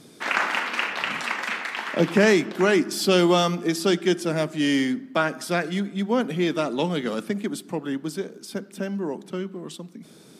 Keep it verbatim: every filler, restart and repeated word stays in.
Okay, great. So um, it's so good to have you back. Zach, you, you weren't here that long ago. I think it was probably, was it September, October or something?